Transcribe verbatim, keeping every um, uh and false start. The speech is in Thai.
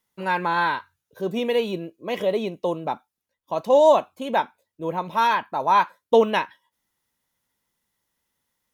ทำงานมาคือพี่ไม่ได้ยินไม่เคยได้ยินตุลแบบขอโทษที่แบบหนูทำพลาดแต่ว่าตุลน่ะ